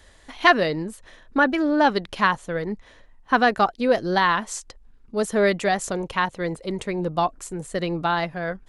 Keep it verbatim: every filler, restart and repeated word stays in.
"Heavens, my beloved Catherine, have I got you at last?" was her address on Catherine's entering the box and sitting by her.